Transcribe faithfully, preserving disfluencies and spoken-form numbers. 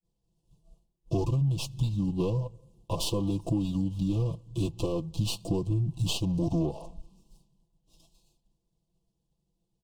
Horren ispilu da azaleko irudia eta diskoaren izenburua.